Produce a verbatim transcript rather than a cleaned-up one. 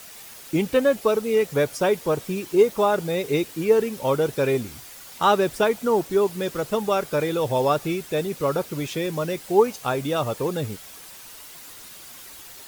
Internet પરની એક website પરથી એકવાર મેં એક ઇયરિંગ ઓર્ડર કરેલી. આ વેબસાઇટનો ઉપયોગ મેં પ્રથમવાર કરેલો હોવાથી તેની પ્રોડક્ટ વિશે મને કોઈ જ આઈડિયા હતો નહીં.